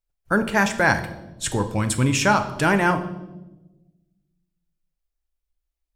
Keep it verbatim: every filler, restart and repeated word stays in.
Earn cash back. Score points when you shop, dine out,